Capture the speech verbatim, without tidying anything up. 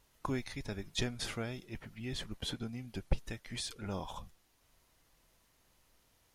Coécrite avec James Frey et publiée sous le pseudonyme de Pittacus Lore.